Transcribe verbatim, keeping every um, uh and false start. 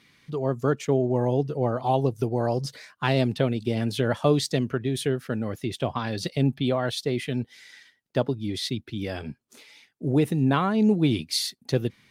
or virtual world or all of the worlds. I am Tony Ganser, host and producer for Northeast Ohio's N P R station, W C P N. With nine weeks to the